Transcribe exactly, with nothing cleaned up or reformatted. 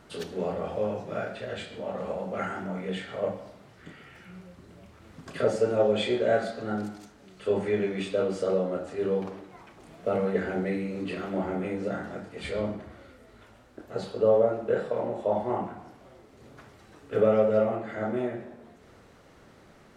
سواره ها و جشنواره ها و همایش ها. خسته نباشید. عرض کنم توفیق بیشتر و سلامتی رو برای همه این جمع و همه این زحمتکشان از خداوند بخوام و خواهان. به برادران همه